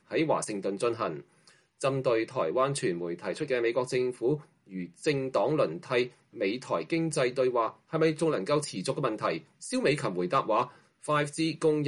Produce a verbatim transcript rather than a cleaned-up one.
喺華盛頓進行。針對台灣傳媒提出嘅美國政府如政黨輪替、美台經濟對話係咪仲能夠持續嘅問題，蕭美琴回答話 ：five G 供應